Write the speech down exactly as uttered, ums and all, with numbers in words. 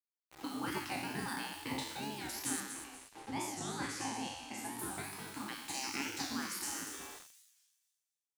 With a capability and premium staff, this small S U V is the perfect complement to your enterprise.